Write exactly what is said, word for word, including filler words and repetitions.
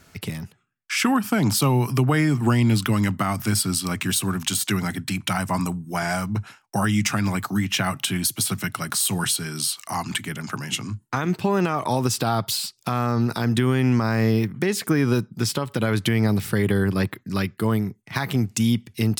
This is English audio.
I can. Sure thing. So the way Rain is going about this is like you're sort of just doing like a deep dive on the web, or are you trying to like reach out to specific like sources um, to get information? I'm pulling out all the stops. Um, I'm doing my basically the the stuff that I was doing on the freighter, like like going hacking deep into